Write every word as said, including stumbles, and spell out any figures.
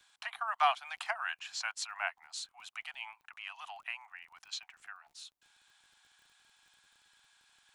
Take her about in the carriage, said Sir Magnus, who was beginning to be a little angry with this interference.